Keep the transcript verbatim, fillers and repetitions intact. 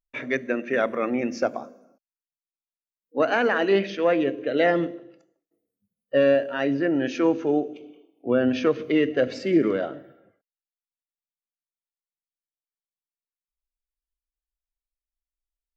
جدا في عبرانيين سبعة، وقال عليه شوية كلام آه عايزين نشوفه ونشوف ايه تفسيره. يعني